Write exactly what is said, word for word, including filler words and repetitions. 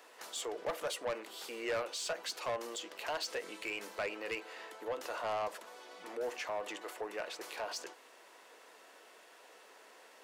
So with this one here, six turns, you cast it and you gain binary. You want to have more charges before you actually cast it